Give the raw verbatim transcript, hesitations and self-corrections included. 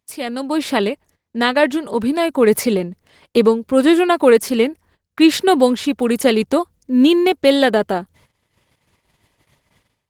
ছিয়ানব্বই সালে নাগার্জুন অভিনয় করেছিলেন এবং প্রযোজনা করেছিলেন কৃষ্ণ বংশী পরিচালিত নিন্নে পেল্লাদাতা।